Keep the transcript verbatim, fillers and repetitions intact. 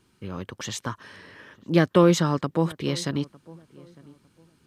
sijoituksesta, ja toisaalta pohtiessani,